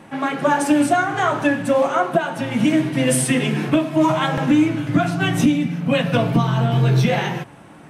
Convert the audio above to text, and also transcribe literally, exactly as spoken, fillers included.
My glasses are out the door, I'm about to hit this city. Before I leave, brush my teeth with a bottle of Jack.